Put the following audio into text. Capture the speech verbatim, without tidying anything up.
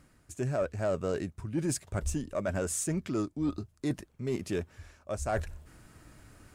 Hvis det her havde været et politisk parti, og man havde singlet ud et medie og sagt,